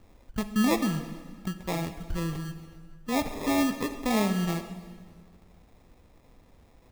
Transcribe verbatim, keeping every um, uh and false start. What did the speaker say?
But now, inquired the police, what harm is there in it?